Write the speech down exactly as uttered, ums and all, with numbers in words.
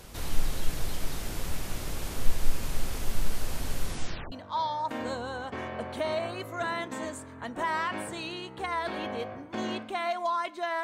Arthur, Kay Francis, and Patsy Kelly didn't need K Y J.